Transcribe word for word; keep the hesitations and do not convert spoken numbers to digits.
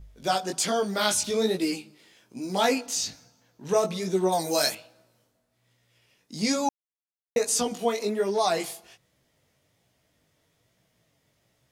that the term masculinity might rub you the wrong way. You, at some point in your life,